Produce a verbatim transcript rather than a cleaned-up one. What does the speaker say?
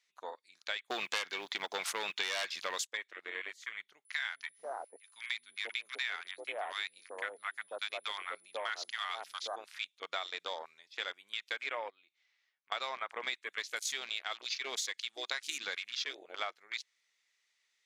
Il Tycoon perde l'ultimo confronto e agita lo spettro delle elezioni truccate. Il commento di Enrico De Agli, il titolo è il ca- La caduta di Donald, il maschio alfa sconfitto dalle donne. C'è la vignetta di Rolli. Madonna promette prestazioni a luci rosse a chi vota Hillary, dice uno, e l'altro risponde.